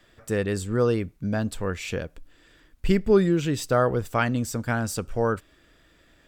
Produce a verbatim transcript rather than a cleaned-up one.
It is really mentorship. People usually start with finding some kind of support.